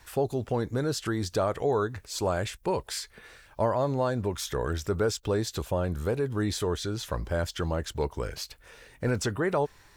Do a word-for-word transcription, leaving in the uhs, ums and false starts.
focal point ministries dot org slash books. Our online bookstore is the best place to find vetted resources from Pastor Mike's book list. And it's a great alternative